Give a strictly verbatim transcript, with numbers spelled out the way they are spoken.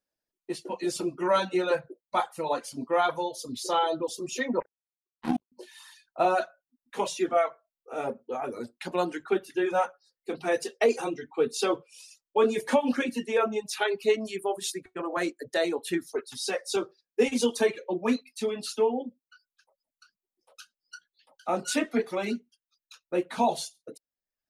is put in some granular backfill, like some gravel, some sand, or some shingle. Uh, costs you about uh, I don't know, a couple hundred quid to do that, compared to eight hundred quid. So when you've concreted the onion tank in, you've obviously got to wait a day or two for it to set. So these will take a week to install. And typically, they cost